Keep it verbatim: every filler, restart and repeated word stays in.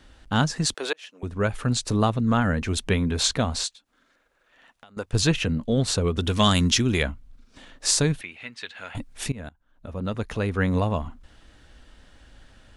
as his position with reference to love and marriage was being discussed, and the position also of the divine Julia, Sophie hinted her fear of another clavering lover.